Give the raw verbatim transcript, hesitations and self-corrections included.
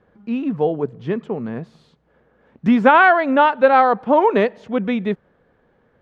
evil with gentleness, desiring not that our opponents would be defeated,